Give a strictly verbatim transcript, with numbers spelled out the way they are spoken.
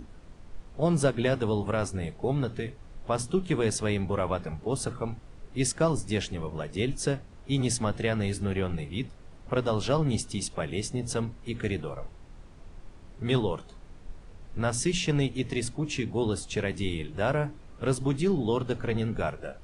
Он заглядывал в разные комнаты, постукивая своим буроватым посохом, искал здешнего владельца и, несмотря на изнуренный вид, продолжал нестись по лестницам и коридорам. «Милорд». Насыщенный и трескучий голос чародея Эльдара разбудил лорда Кронингарда.